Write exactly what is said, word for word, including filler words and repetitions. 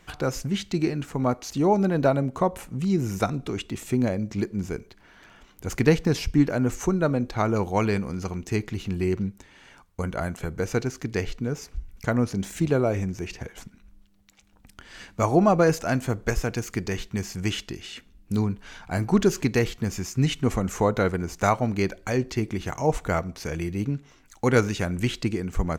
dass wichtige Informationen in deinem Kopf wie Sand durch die Finger entglitten sind. Das Gedächtnis spielt eine fundamentale Rolle in unserem täglichen Leben und ein verbessertes Gedächtnis kann uns in vielerlei Hinsicht helfen. Warum aber ist ein verbessertes Gedächtnis wichtig? Nun, ein gutes Gedächtnis ist nicht nur von Vorteil, wenn es darum geht, alltägliche Aufgaben zu erledigen oder sich an wichtige Informationen